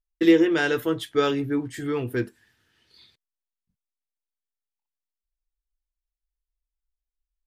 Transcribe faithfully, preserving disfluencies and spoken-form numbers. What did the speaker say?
accélérer, mais à la fin, tu peux arriver où tu veux, en fait.